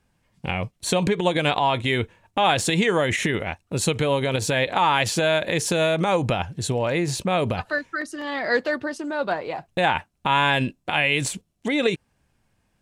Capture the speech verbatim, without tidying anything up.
Now, some people are going to argue, ah, oh, it's a hero shooter. And some people are going to say, ah, oh, it's a, it's a MOBA. It's what it is, MOBA. First person or third person MOBA, yeah. Yeah, and uh, it's really